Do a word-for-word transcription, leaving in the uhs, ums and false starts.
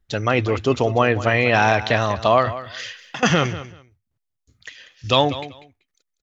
Tellement ils durent tous au moins vingt à quarante heures. Donc,